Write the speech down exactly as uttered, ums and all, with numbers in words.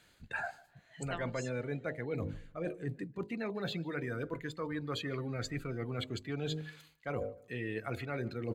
Una Estamos... campaña de renta que, bueno, a ver, eh, tiene alguna singularidad, ¿eh? Porque he estado viendo así algunas cifras y algunas cuestiones. Claro, eh, al final, entre lo